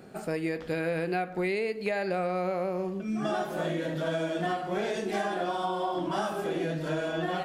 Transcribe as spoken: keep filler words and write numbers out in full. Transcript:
Feuilleton à pouet de galop. Ma feuilleton à pouet de galop. Ma feuilleton à